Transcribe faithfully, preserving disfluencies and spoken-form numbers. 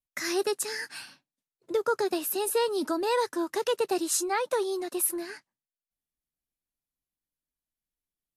楓ちゃん、どこかで先生にご迷惑をかけてたりしないといいのですが。